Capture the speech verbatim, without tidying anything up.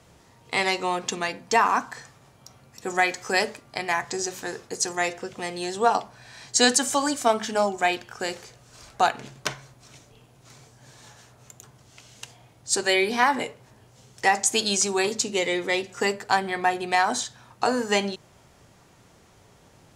and I go into my dock, I can right click and act as if it's a right click menu as well. So it's a fully functional right click button. So there you have it. That's the easy way to get a right click on your Mighty Mouse, other than